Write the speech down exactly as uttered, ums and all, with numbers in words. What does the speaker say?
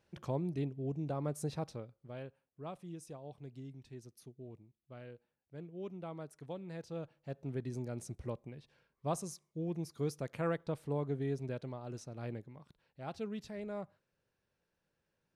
kommen, den Oden damals nicht hatte. Weil Ruffy ist ja auch eine Gegenthese zu Oden. Weil wenn Oden damals gewonnen hätte, hätten wir diesen ganzen Plot nicht. Was ist Odens größter Character-Flaw gewesen? Der hat immer alles alleine gemacht. Er hatte Retainer,